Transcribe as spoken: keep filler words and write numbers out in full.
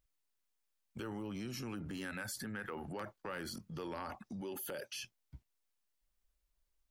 There will usually be an estimate of what price the lot will fetch.